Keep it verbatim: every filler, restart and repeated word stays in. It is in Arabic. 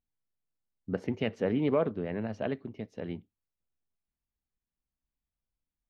بس انت هتسأليني برضو، يعني انا هسألك وانت هتسأليني.